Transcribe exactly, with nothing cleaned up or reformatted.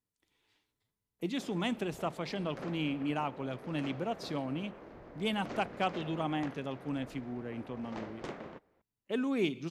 E Gesù, mentre sta facendo alcuni miracoli, alcune liberazioni, viene attaccato duramente da alcune figure intorno a lui. E lui